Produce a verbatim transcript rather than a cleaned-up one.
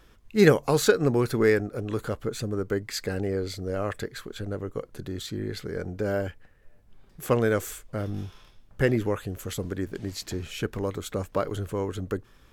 You know, I'll sit on the motorway and, and look up at some of the big Scanias and the Arctics, which I never got to do seriously. And uh, funnily enough, um, Penny's working for somebody that needs to ship a lot of stuff backwards and forwards in big